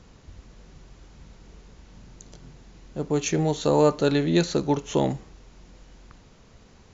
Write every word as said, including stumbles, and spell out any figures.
а почему салат оливье с огурцом